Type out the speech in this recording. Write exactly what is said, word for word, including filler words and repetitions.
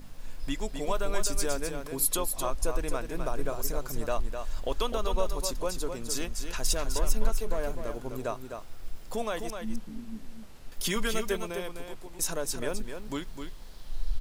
미국 공화당을 지지하는 보수적 과학자들이 만든 말이라고 생각합니다. 어떤 단어가 더 직관적인지 다시 한번 생각해봐야 한다고 봅니다. 콩 알기 기후변화 때문에 북극곰이 사라지면 물, 물